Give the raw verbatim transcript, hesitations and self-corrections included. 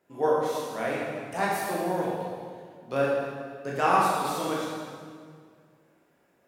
worse, right? That's the world. But the gospel is so much